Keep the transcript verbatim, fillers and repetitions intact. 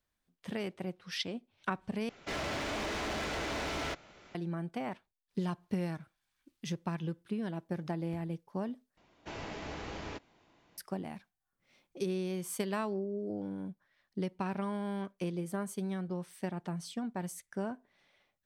très, très touchée. Après, alimentaire, la peur. Je ne parle plus, la peur d'aller à l'école scolaire. Et c'est là où les parents et les enseignants doivent faire attention parce que